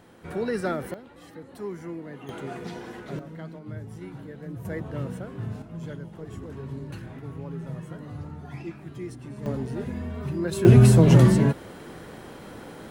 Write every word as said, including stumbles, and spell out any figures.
Pour les enfants, je fais toujours un détour. Alors, quand on m'a dit qu'il y avait une fête d'enfants, j'avais pas le choix de venir pour voir les enfants, écouter ce qu'ils ont à me dire, puis m'assurer qu'ils sont gentils.